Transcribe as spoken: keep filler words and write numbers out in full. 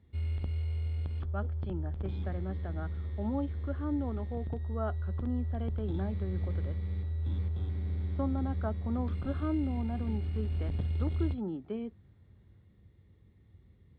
ワクチンが接種されましたが、重い副反応の報告は確認されていないということです。そんな中、この副反応などについて独自にデータ